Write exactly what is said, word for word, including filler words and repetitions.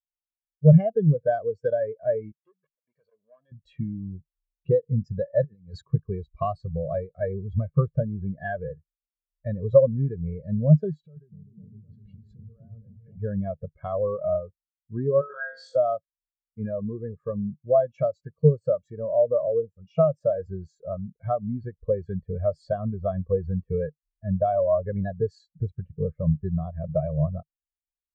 what happened with that was that I, I did that because I wanted to get into the editing as quickly as possible. I, I it was my first time using Avid, and it was all new to me. And once I started moving pieces around and figuring out the power of reordering stuff, you know, moving from wide shots to close-ups, you know, all the all the different shot sizes, um, how music plays into it, how sound design plays into it, and dialogue. I mean, that this this particular film did not have dialogue.